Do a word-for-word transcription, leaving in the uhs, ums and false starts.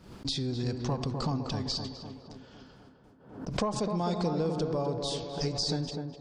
to their proper context. The Prophet Michael lived about eight centuries